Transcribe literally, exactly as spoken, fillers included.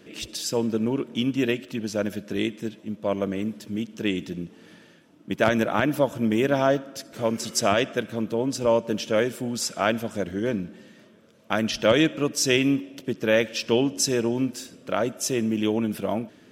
sondern nur indirekt über seine Vertreter im Parlament mitreden. Mit einer einfachen Mehrheit kann zurzeit der Kantonsrat den Steuerfuß einfach erhöhen. Ein Steuerprozent beträgt stolze rund dreizehn Millionen Franken.